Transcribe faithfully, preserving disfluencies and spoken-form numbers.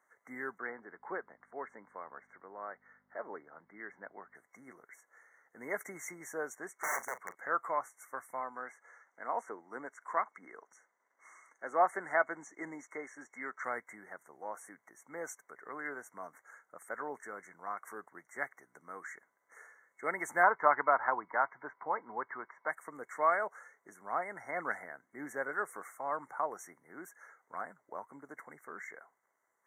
Deere-branded equipment, forcing farmers to rely heavily on Deere's network of dealers. And the F T C says this drives up repair costs for farmers and also limits crop yields. As often happens in these cases, Deere tried to have the lawsuit dismissed, but earlier this month, a federal judge in Rockford rejected the motion. Joining us now to talk about how we got to this point and what to expect from the trial is Ryan Hanrahan, news editor for Farm Policy News. Ryan, welcome to the twenty-first Show.